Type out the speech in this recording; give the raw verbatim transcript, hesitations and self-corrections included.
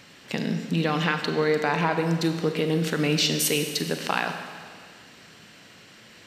And you don't have to worry about having duplicate information saved to the file.